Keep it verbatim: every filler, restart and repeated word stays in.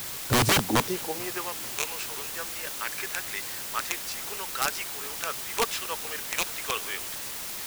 কাজের গতি কমিয়ে দেওয়া পুরনো সরঞ্জাম নিয়ে আটকে থাকলে মাঠের যে কোনো কাজই করে ওঠা বিভৎস রকমের বিরক্তিকর হয়ে ওঠে।